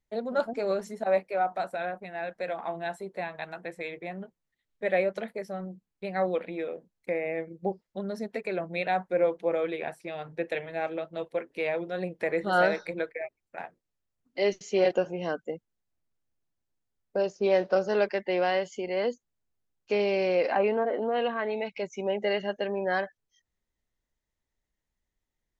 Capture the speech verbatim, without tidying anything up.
Hay algunos Ajá. que vos sí sabes qué va a pasar al final, pero aún así te dan ganas de seguir viendo. Pero hay otros que son bien aburridos, que bu- uno siente que los mira, pero por obligación de terminarlos, no porque a uno le interese saber qué es lo que va a pasar. Es cierto, fíjate. Pues sí, entonces lo que te iba a decir es que hay uno, uno de los animes que sí me interesa terminar,